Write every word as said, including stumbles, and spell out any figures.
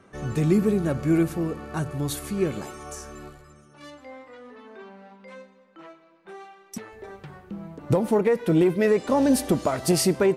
delivering a beautiful atmosphere light. Don't forget to leave me the comments to participate